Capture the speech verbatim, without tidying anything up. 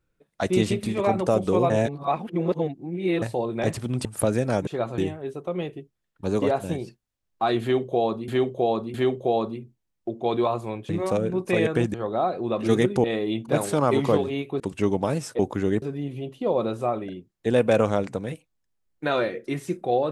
Aqui a Sim, tinha gente que vive no jogar no computador, console, é, no carro, e uma um e ele só, é né? tipo, não tinha que fazer nada. Chegar sozinha, exatamente. Mas eu E gosto assim, dessa. aí veio o COD, veio o COD, veio o COD, o COD e o Warzone. A gente Não, só, não só ia tem, não tem perder. jogar o Joguei W. pouco. É, Como é que então, funcionava o eu código? joguei coisa Pouco jogou mais? Pouco joguei. de vinte horas ali. Ele é Battle Royale também? Não, é, esse COD